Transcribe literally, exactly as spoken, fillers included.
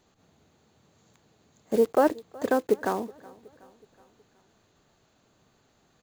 рекорд тропикал